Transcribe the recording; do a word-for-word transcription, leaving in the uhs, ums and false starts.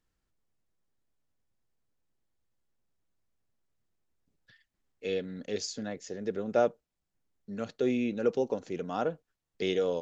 Em, es una excelente pregunta. No estoy, no lo puedo confirmar, pero